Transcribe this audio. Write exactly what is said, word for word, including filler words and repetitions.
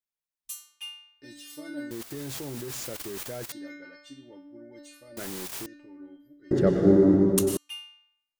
Ekifaananyi eky'ensonda essatu ekya kiragala kiri waggulu w'ekifaananyi ekyetooloovu ekya bbululu.